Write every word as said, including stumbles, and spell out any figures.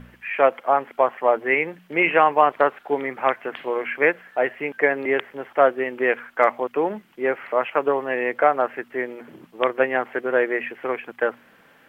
շատ անսպասված էին։ Մի ժամվա ընթացքում իմ հարցս որոշվեց, այսինքն ես նստած էի այնտեղ կախոտում եւ աշխատողները եկան, ասեցին Վարդանյան, собирай вещи, срочно ты